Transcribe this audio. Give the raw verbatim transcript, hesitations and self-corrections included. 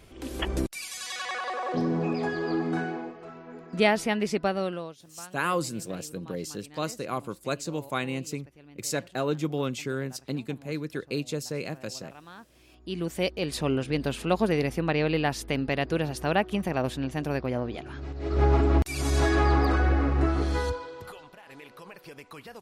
Ya se han disipado los thousands less than braces, plus they offer flexible financing, accept eligible insurance, and you can pay with your H S A F S A. Y luce el sol, los vientos flojos de dirección variable y las temperaturas hasta ahora quince grados en el centro de Collado Villalba. Comprar en el comercio de Collado